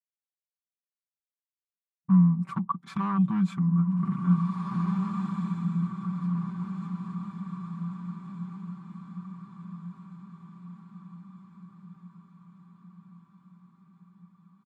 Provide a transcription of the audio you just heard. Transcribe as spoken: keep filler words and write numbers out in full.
Hımm, çok şey olduğu için mi böyle?